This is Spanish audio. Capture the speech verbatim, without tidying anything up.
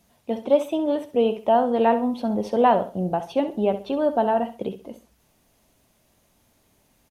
Los tres singles proyectados del álbum son Desolado, Invasión y Archivo de Palabras Tristes.